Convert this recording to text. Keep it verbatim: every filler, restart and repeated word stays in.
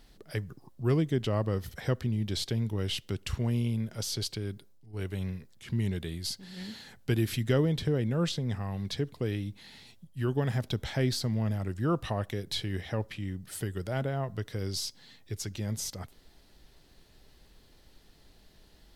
a really good job of helping you distinguish between assisted living communities. Mm-hmm. But if you go into a nursing home, typically you're going to have to pay someone out of your pocket to help you figure that out, because it's against, I